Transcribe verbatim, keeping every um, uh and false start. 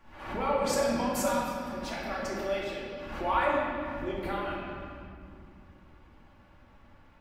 Well, we're setting bumps up and checking articulation. Why? Leave a comment.